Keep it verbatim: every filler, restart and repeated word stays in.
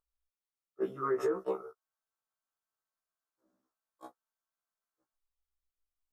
that you were joking.